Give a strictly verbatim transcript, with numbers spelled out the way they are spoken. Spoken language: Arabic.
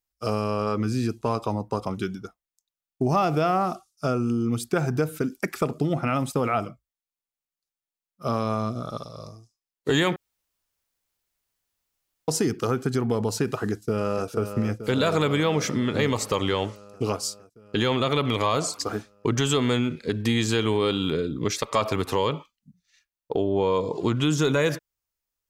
مزيج الطاقة مع الطاقة المتجددة، وهذا المستهدف الأكثر طموحا على مستوى العالم. اليوم بسيطة، هذه تجربة بسيطة حقت ثلاثمية. الأغلب اليوم مش من أي مصدر اليوم؟ الغاز. اليوم الأغلب من الغاز، صحيح، وجزء من الديزل والمشتقات البترول، وجزء لا يذكر